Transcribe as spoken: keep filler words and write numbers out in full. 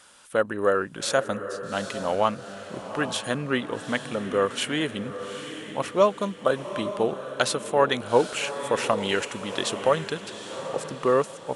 February the seventh, nineteen oh one, with Prince Henry of Mecklenburg-Schwerin, was welcomed by the people as affording hopes, for some years to be disappointed, of the birth of